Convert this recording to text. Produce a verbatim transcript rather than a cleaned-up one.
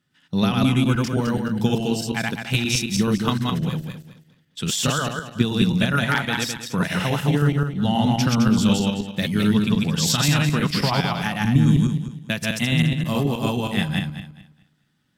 allowing you to report goals at a pace you're comfortable with. So start building better habits for a healthier, long-term result that you're looking for. Sign up for a trial at Noom. That's N O O M.